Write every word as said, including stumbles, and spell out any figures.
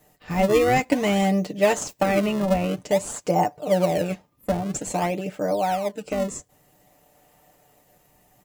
highly recommend just finding a way to step away from society for a while, because